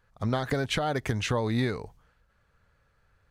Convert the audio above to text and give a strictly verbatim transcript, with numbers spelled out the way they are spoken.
I'm not going to try to control you.